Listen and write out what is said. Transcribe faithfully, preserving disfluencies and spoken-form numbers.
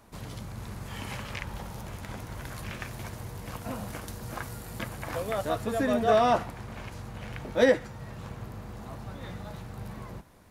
자, 수술입니다. 에이.